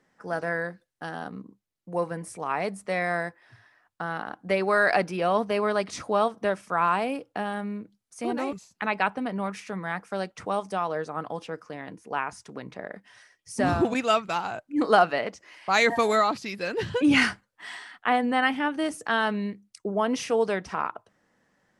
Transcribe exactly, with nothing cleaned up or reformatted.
leather um, woven slides. They're uh, they were a deal. They were like twelve. They're Frye um, sandals, oh, nice. And I got them at Nordstrom Rack for like twelve dollars on ultra clearance last winter. So we love that. Love it. Buy your footwear off season. Yeah. And then I have this um, one shoulder top.